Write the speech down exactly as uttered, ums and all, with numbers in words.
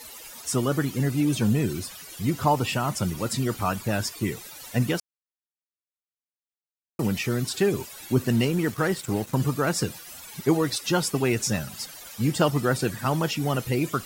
Celebrity interviews or news, you call the shots on what's in your podcast queue. And guess what? Insurance too, with the Name Your Price tool from Progressive. It works just the way it sounds. You tell Progressive how much you want to pay for